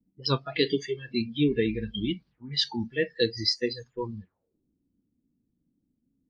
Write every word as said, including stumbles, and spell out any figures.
És el paquet ofimàtic lliure i gratuït més complet que existeix actualment.